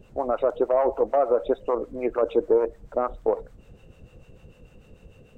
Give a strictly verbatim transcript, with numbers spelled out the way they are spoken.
spun așa ceva, autobază acestor mijloace de transport.